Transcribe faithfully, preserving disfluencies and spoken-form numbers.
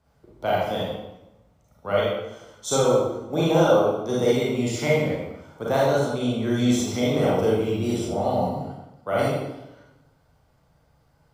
back then, right? So we know that they didn't use chainmail, but that doesn't mean you're using chainmail with O D B is wrong, right?